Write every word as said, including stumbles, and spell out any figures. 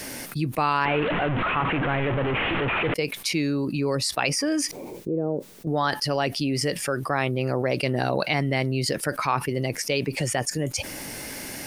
You buy a coffee grinder that is specific to your spices. You don't want to like use it for grinding oregano and then use it for coffee the next day, because that's going to take